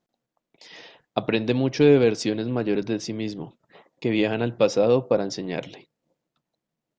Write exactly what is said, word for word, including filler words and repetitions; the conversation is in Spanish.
Aprende mucho de versiones mayores de sí mismo, que viajan al pasado para enseñarle.